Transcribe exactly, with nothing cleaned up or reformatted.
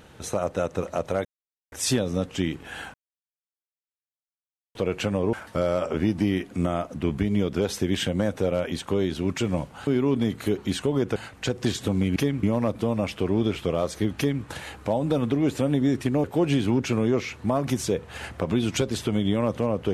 atrakcija, znači to rečeno vidi na dubini od dvesta više metara iz koje je izvučeno i rudnik iz koga je četiristo miliona tona što rude, što raskrivke, pa onda na drugoj strani vidjeti takođe izvučeno još malkice, pa blizu četiristo miliona tona, to je